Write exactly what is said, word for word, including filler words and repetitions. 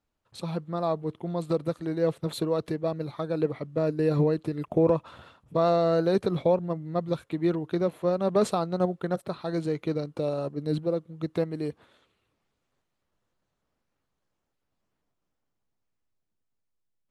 صاحب ملعب وتكون مصدر دخل ليا، وفي نفس الوقت بعمل الحاجة اللي بحبها اللي هي هوايتي الكورة. فلقيت الحوار م- مبلغ كبير وكده، فأنا بسعى إن أنا ممكن أفتح حاجة زي كده. أنت بالنسبة لك ممكن تعمل إيه؟